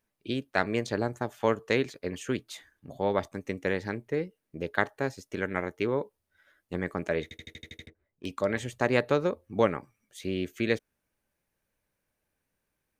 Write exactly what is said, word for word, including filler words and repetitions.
Y también se lanza Four Tales en Switch, un juego bastante interesante de cartas, estilo narrativo, ya me contaréis. Y con eso estaría todo. Bueno, si Phil